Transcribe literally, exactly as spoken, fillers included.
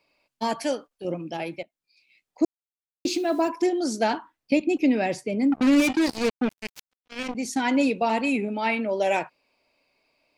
atıl durumdaydı. Gelişime baktığımızda Teknik Üniversite'nin bin yedi yüz yetmiş üç Mühendishane-i Bahri-i Hümayun olarak